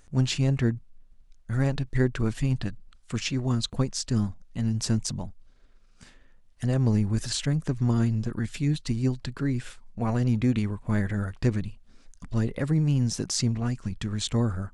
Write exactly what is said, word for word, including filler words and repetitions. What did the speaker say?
When she entered, her aunt appeared to have fainted, for she was quite still and insensible, and Emily, with a strength of mind that refused to yield to grief while any duty required her activity, applied every means that seemed likely to restore her.